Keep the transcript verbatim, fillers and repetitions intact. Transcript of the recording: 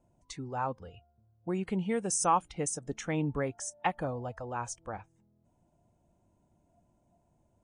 too loudly, where you can hear the soft hiss of the train brakes echo like a last breath.